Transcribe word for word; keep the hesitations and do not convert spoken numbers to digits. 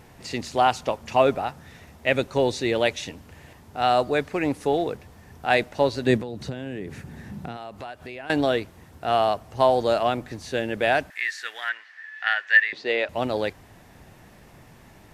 Since last October, ever calls the election. Uh, we're putting forward a positive alternative, uh, but the only uh, poll that I'm concerned about is the one uh, that is there on election.